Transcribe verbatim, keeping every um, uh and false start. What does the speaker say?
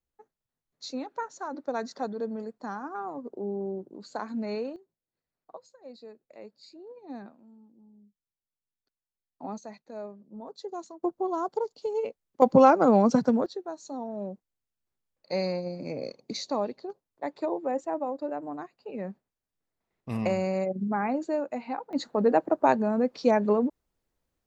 Tinha passado pela ditadura militar, o o Sarney, ou seja, eh, tinha um um uma certa motivação popular para que popular não, uma certa motivação, eh, histórica para que houvesse a volta da monarquia. Hum. Eh, mas é é realmente o poder da propaganda que a Globo